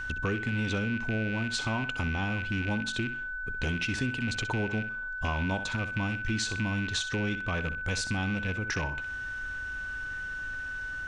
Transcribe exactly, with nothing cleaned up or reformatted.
He'd broken his own poor wife's heart, and now he wants to. But don't you think it, Mister Caudle? I'll not have my peace of mind destroyed by the best man that ever trod.